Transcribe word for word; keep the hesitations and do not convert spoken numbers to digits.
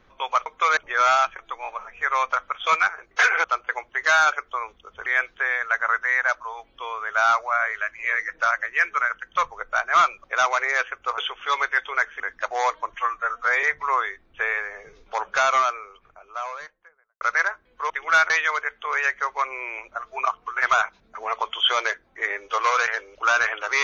Producto de llevar, ¿cierto?, como pasajero a otras personas, es bastante complicada, ¿cierto?, un accidente en la carretera producto del agua y la nieve que estaba cayendo en el sector porque estaba nevando. El agua nieve, ¿cierto?, sufrió metiendo un accidente, escapó el control del vehículo y se volcaron al, al lado este de la carretera. En particular, ello metiendo ella quedó con algunos problemas, algunas contusiones, en dolores en, en la piel.